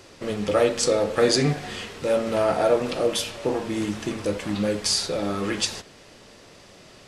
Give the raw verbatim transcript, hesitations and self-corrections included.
I mean, right uh, pricing, then uh, I don't. I would probably think that we might uh, reach